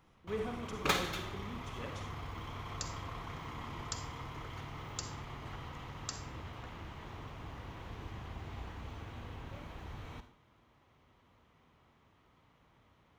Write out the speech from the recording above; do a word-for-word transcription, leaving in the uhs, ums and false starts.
We haven't arrived at the route yet.